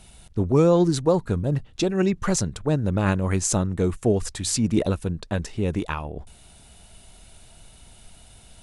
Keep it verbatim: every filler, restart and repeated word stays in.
The world is welcome and generally present when the man or his son go forth to see the elephant and hear the owl.